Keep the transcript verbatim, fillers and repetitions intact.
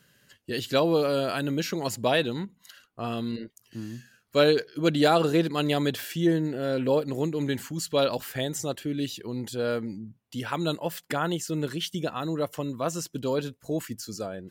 Ja, ich glaube, eine Mischung aus beidem. Ähm, mhm. Weil über die Jahre redet man ja mit vielen äh, Leuten rund um den Fußball, auch Fans natürlich, und ähm, die haben dann oft gar nicht so eine richtige Ahnung davon, was es bedeutet, Profi zu sein.